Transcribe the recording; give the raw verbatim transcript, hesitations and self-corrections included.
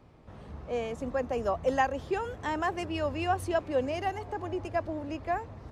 eh, cincuenta y dos. En la región, además de Biobío, ha sido pionera en esta política pública.